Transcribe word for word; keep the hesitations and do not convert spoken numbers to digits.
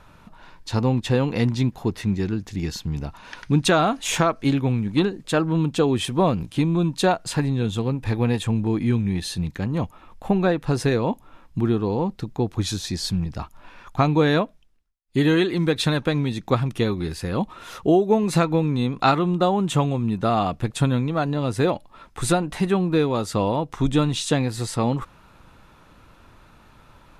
자동차용 엔진 코팅제를 드리겠습니다. 문자 샵 일공육일, 짧은 문자 오십 원, 긴 문자 사진 전송은 백 원의 정보 이용료 있으니까요. 콩 가입하세요. 무료로 듣고 보실 수 있습니다. 광고예요. 일요일 임백천의 백뮤직과 함께하고 계세요. 오공사공님, 아름다운 정호입니다. 백천영님 안녕하세요. 부산 태종대에 와서 부전시장에서 사온